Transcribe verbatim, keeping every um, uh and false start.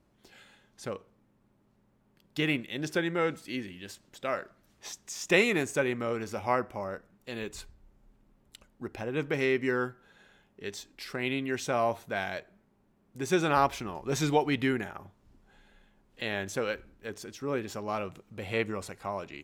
So getting into study mode is easy. You just start. S- staying in study mode is the hard part, and it's repetitive behavior. It's training yourself that this isn't optional. This is what we do now. And so it, it's it's really just a lot of behavioral psychology.